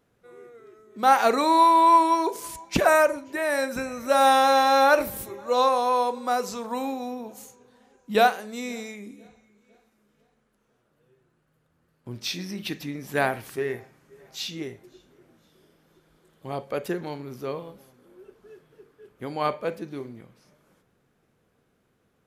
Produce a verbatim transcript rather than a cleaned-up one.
معروف کرده ظرف را مظروف، یعنی اون چیزی که تو این ظرفه چیه؟ محبت امام رضا یا محبت دنیاست؟